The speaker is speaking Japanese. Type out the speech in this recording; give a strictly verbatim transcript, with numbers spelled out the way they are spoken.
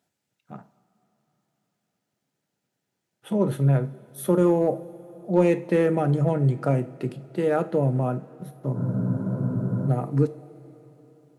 あ、そうですね。それを終えて、まあ、日本に帰ってきて、あとはまあ、そんな、ぐ